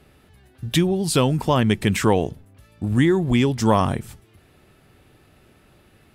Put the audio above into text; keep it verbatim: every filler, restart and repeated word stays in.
dual zone climate control, rear wheel drive,